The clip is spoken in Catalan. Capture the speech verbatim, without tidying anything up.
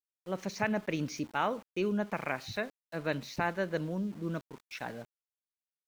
La façana principal té una terrassa avançada damunt d'una porxada.